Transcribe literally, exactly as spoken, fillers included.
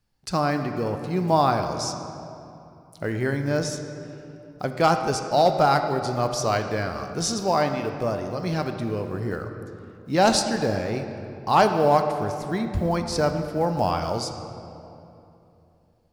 Time to go a few miles. Are you hearing this? I've got this all backwards and upside down. This is why I need a buddy. Let me have a do-over here. Yesterday, I walked for three point seven four miles